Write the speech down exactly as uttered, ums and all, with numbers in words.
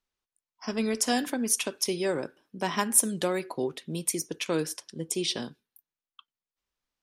Having returned from his trip to Europe, the handsome Doricourt meets his betrothed, Letitia.